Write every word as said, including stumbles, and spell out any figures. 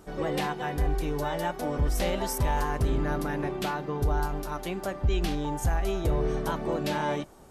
Wala ka ng tiwala, puro selos ka. Di naman nagbago ang aking pagtingin sa iyo. Ako na